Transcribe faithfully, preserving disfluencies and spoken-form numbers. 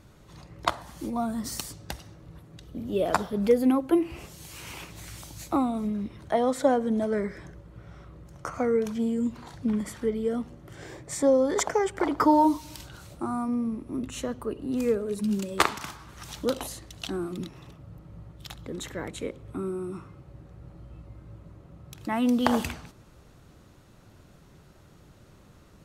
Unless, yeah, the hood doesn't open. Um, I also have another car review in this video. So this car is pretty cool. Um, let me check what year it was made. Whoops. Um, didn't scratch it. Uh, ninety.